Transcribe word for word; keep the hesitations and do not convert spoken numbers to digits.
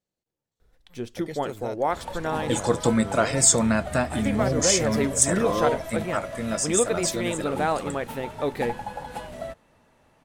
El cortometraje Sonata in Motion se rodó en parte en las instalaciones de la Auditorium.